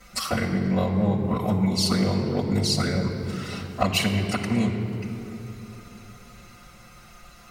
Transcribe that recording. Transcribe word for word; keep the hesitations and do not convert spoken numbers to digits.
חיילים לעבור ועוד ניסיון ועוד ניסיון עד שנתקנים.